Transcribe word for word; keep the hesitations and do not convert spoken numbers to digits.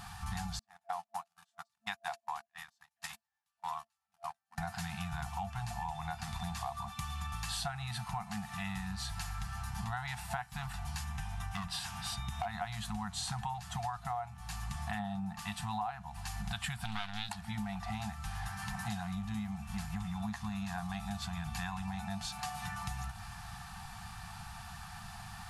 they understand how important it is for us to get that part ASAP, or you know, we're not going to either open or we're not going to clean properly. Sonny's equipment is very effective. It's I, I use the word simple to work on, and it's reliable. The truth of the matter is, if you maintain it, you know, you do your, you give your weekly uh, maintenance or your daily maintenance,